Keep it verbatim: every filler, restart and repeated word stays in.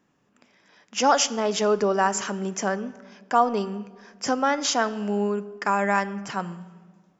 George Nigel Douglas Hamilton Gao Ning Tharman Shanmugaratnam